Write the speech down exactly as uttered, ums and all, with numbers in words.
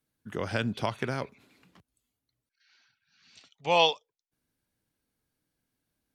go ahead and talk it out. Well,